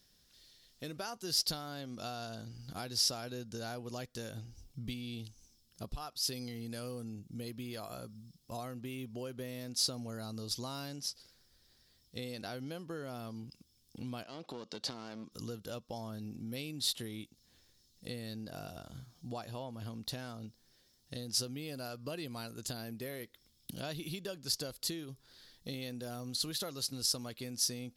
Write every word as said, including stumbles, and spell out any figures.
And about this time, uh, I decided that I would like to be a pop singer, you know, and maybe a R and B boy band, somewhere around those lines. And I remember um, my uncle at the time lived up on Main Street in uh, Whitehall, my hometown. And so me and a buddy of mine at the time, Derek, uh, he, he dug the stuff too. And um, so we started listening to some like N Sync